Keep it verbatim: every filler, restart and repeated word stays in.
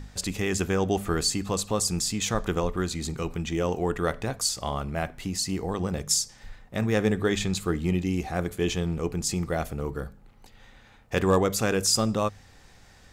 S D K is available for C plus plus and C sharp developers using OpenGL or DirectX on Mac, P C, or Linux, and we have integrations for Unity, Havoc Vision, OpenSceneGraph, and Ogre. Head to our website at sundog.